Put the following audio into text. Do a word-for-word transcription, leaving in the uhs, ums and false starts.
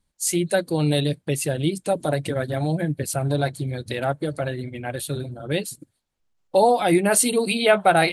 cita con el especialista para que vayamos empezando la quimioterapia para eliminar eso de una vez. O hay una cirugía para